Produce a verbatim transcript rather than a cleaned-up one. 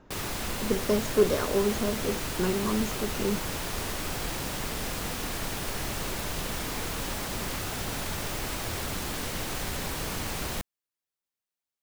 The best food that I always have is my mom's cooking.